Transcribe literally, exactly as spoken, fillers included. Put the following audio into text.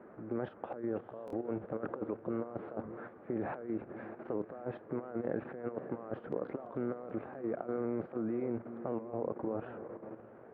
دمشق حي القارون. تمركز القناصة في الحي سبعة عشر ثمانية ألفين واثناشر وإطلاق النار الحي على المصلين. الله أكبر.